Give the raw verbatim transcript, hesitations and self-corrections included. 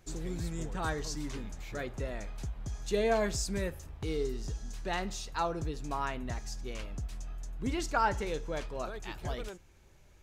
Losing the entire season right there. J R. Smith is benched out of his mind next game. We just gotta take a quick look at like